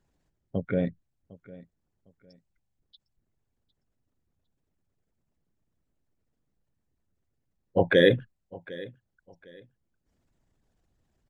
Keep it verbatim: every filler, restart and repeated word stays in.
Ok, ok, ok. Ok, ok, ok.